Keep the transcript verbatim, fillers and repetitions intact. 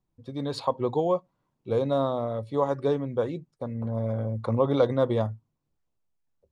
نبتدي نسحب لجوه، لقينا في واحد جاي من بعيد، كان كان راجل اجنبي يعني.